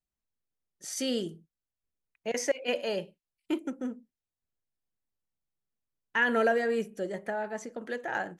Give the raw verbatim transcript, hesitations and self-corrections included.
Sí, S E E. Ah, no la había visto, ya estaba casi completada.